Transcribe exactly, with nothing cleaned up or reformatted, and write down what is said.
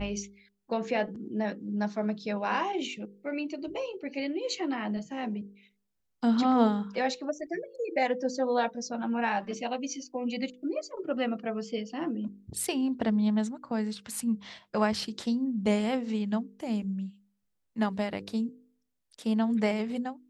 confiar na, na forma que eu ajo, por mim tudo bem, porque ele não ia achar nada, sabe? Aham. Tipo, eu acho que você também libera o teu celular pra sua namorada, e se ela visse escondido, tipo, não ia ser um problema pra você, sabe? Sim, pra mim é a mesma coisa. Tipo assim, eu acho que quem deve não teme. Não, pera, quem, quem não deve não